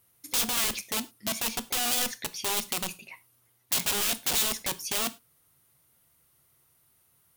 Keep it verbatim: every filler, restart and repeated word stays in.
Todo esto necesita una descripción estadística. Además de la descripción